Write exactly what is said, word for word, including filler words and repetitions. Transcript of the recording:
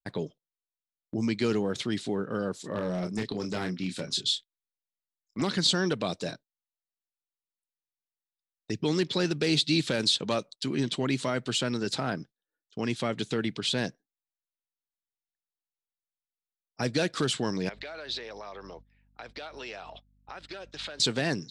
tackle when we go to our three, four, or our, our uh, nickel and dime defenses. I'm not concerned about that. They only play the base defense about twenty-five percent of the time, twenty-five to thirty percent. I've got Chris Wormley. I've got Isaiah Loudermilk. I've got Leal. I've got defensive ends.